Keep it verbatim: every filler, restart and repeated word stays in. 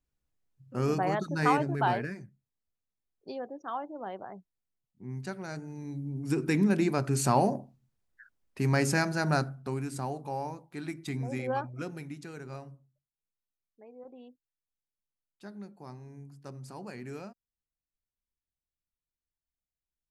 Ừ, Vậy cuối là tuần thứ này sáu hay là thứ mười bảy bảy? đấy. Đi vào thứ sáu hay thứ bảy vậy? Ừ, chắc là dự tính là đi vào thứ sáu. Thì mày xem xem là tối thứ sáu có cái lịch trình Mấy gì đứa? mà lớp mình đi chơi được không? Mấy đứa đi? Chắc là khoảng tầm sáu bảy đứa.